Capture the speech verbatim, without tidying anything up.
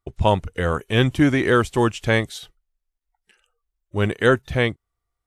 We'll pump air into the air storage tanks. When air tank